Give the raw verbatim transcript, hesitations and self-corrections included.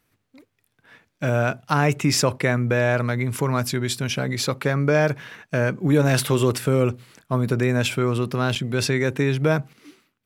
í té szakember, meg információbiztonsági szakember ugyanezt hozott föl, amit a Dénes fölhozott a másik beszélgetésbe,